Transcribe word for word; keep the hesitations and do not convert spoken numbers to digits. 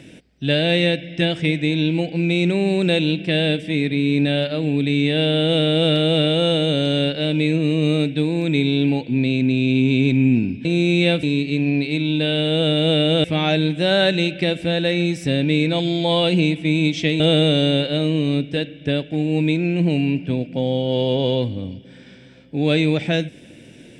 لا يتخذ المؤمنون الكافرين أولياء من دون المؤمنين إن إلا فعل ذلك فليس من الله في شيء أن تتقوا منهم تقاه ويحذر